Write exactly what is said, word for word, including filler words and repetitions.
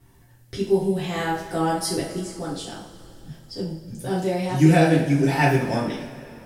people who have gone to at least one show. So I'm very happy. You have an, you have an army.